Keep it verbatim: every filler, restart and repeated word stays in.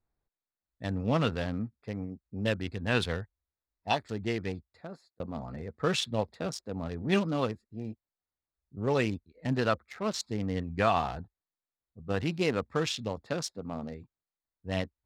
And one of them, King Nebuchadnezzar, actually gave a testimony, a personal testimony. We don't know if he really ended up trusting in God, but he gave a personal testimony that